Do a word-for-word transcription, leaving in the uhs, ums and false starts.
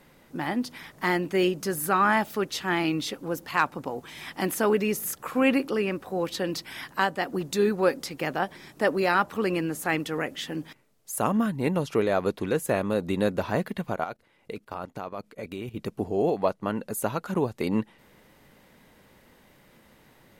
And the desire for change was palpable. And so it is critically important uh, that we do work together, that we are pulling in the same direction. සාමාන්‍යයෙන් ඔස්ට්‍රේලියාව තුළ සෑම දින දහයකට වරක් එක් කාන්තාවක් ඇගේ හිටපු හෝ වත්මන් සහකරු අතින්